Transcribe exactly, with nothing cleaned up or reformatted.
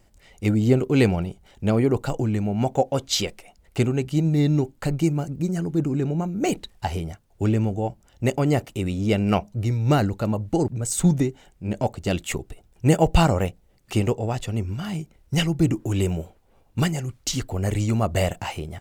e wi yiend olemoni, ne oyudo ka olemo moko ochiek, kendo ne gineno ka gima ginyalo bedo olemo mamit ahinya. Olemogo ne onyak e wi yien no gi malo kama bor ma sudhe ne ok nyal chope. Ne oparore kendo owacho ni mae nyalo bedo olemo manyalo tieko na riyo maber ahinya.